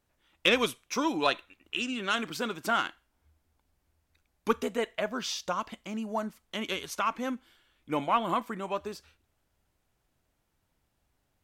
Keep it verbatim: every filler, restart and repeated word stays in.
And it was true like eighty to ninety percent of the time. But did that ever stop anyone, any, stop him? You know, Marlon Humphrey know about this.